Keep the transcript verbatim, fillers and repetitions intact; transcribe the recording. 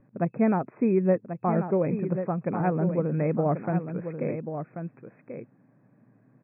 But I cannot see that our going to the sunken island would enable our friends to escape.